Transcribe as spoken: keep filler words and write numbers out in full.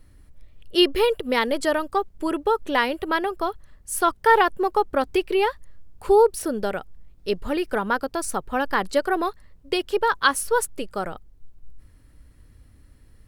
Event ମ୍ୟାନେଜରଙ୍କ ପୂର୍ବ କ୍ଲାଏଣ୍ଟମାନଙ୍କ ସକାରାତ୍ମକ ପ୍ରତିକ୍ରିୟା ଖୁବ୍ ସୁନ୍ଦର। ଏଭଳି କ୍ରମାଗତ ସଫଳ କାର୍ଯ୍ୟକ୍ରମ ଦେଖିବା ଆଶ୍ୱସ୍ତିକର।